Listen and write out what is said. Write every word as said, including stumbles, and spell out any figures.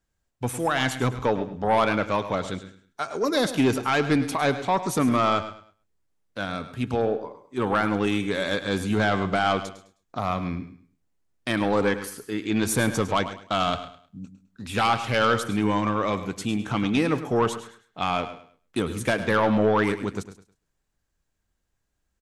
before I ask you a couple broad N F L questions, I wanted to ask you this. I've been t- I've talked to some uh, uh, people, you know, around the league, as you have, about um, analytics in the sense of like uh, Josh Harris, the new owner of the team coming in. Of course, uh, you know, he's got Daryl Morey with the